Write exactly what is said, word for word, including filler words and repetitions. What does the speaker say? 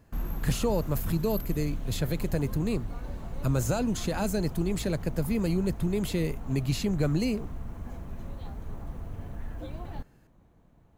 קשות, מפחידות, כדי לשווק את הנתונים. המזל הוא שאז הנתונים של הכתבים היו נתונים שמגישים גם לי,